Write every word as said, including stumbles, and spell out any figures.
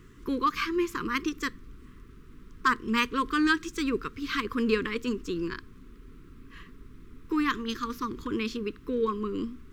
กูก็แค่ไม่สามารถที่จะตัดแม็กแล้วก็เลือกที่จะอยู่กับพี่ไทยคนเดียวได้จริงๆอะกูอยากมีเขาสองคนในชีวิตกูอะมึง